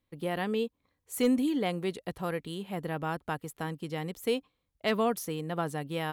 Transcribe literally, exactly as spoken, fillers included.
گیارہ میں Sindhi language authority Hyderabad Pakistan کی جانب سے ایوارڈ سے نوازا گیا ۔